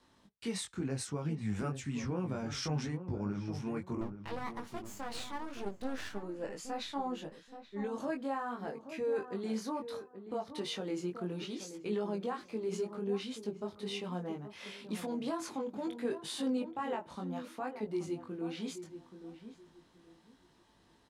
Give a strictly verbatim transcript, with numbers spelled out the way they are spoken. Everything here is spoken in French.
Qu'est-ce que la soirée du vingt-huit juin va changer pour le mouvement écolo ? Alors en fait ça change deux choses. Ça change le regard que les autres portent sur les écologistes et le regard que les écologistes portent sur eux-mêmes. Ils font bien se rendre compte que ce n'est pas la première fois que des écologistes